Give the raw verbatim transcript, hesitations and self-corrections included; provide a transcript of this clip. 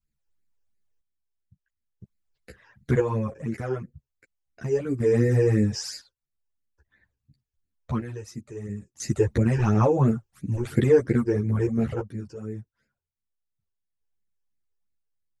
Pero el cambio, hay algo que es, ponele, si te, si te pones a agua muy fría, creo que morís más rápido todavía.